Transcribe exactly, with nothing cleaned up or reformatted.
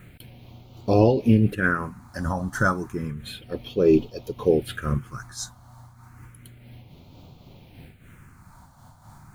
All in-town and home travel games are played at the Colts Complex.